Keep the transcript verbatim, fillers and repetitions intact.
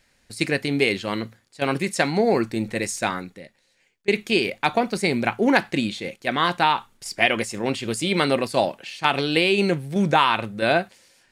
Secret Invasion c'è una notizia molto interessante, perché a quanto sembra un'attrice chiamata, spero che si pronunci così ma non lo so, Charlene Woodard,